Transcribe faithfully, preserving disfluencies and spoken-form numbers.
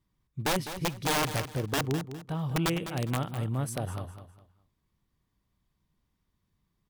ᱵᱮᱥ ᱴᱷᱤᱠ ᱜᱮᱭᱟ ᱰᱟᱠᱛᱟᱨ ᱵᱟᱹᱵᱩ, ᱛᱟᱦᱚᱞᱮ ᱟᱭᱢᱟ ᱟᱭᱢᱟ ᱥᱟᱨᱦᱟᱣ।